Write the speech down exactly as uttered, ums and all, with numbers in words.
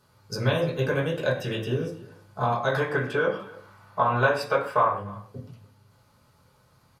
The main economic activities are agriculture and livestock farming.